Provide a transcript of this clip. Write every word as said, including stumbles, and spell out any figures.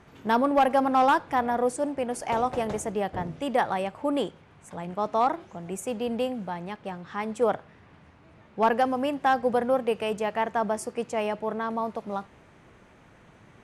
Namun warga menolak karena rusun Pinus Elok yang disediakan tidak layak huni. Selain kotor, kondisi dinding banyak yang hancur. Warga meminta Gubernur D K I Jakarta Basuki Cahayapurnama untuk melakukan